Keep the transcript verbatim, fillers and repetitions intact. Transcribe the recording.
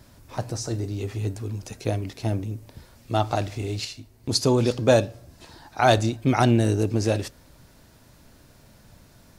حتى الصيدلية فيها الدواء المتكامل كاملين، ما قال فيها أي شيء. مستوى الإقبال عادي، مع أن مازال